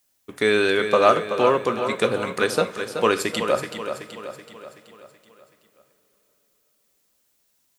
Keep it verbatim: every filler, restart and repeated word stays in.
que debe pagar por políticas de la empresa por ese equipaje.